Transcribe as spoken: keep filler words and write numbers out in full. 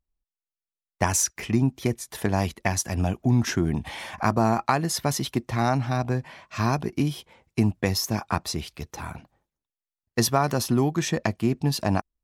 Das klingt jetzt vielleicht erst einmal unschön, aber alles, was ich getan habe, habe ich in bester Absicht getan. Es war das logische Ergebnis einer